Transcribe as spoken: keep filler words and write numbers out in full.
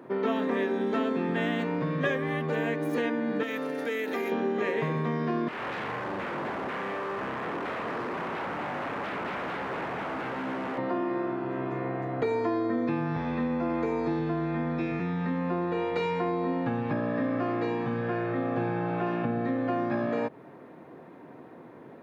Lähellamme löytääksemme perille.